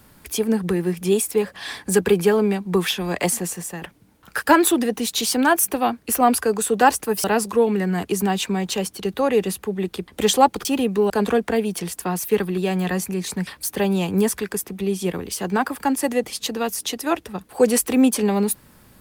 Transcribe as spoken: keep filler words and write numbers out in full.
активных боевых действиях за пределами бывшего СССР. К концу две тысячи семнадцатого исламское государство разгромлено, и значимая часть территории республики пришла под Сирии, был контроль правительства, а сферы влияния различных в стране несколько стабилизировались. Однако в конце две тысячи двадцать четвёртого в ходе стремительного наступления